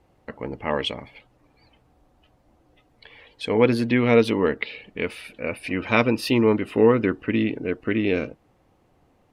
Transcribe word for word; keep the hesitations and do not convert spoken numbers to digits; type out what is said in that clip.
when the power's off. So what does it do? How does it work? If if you haven't seen one before, they're pretty they're pretty uh,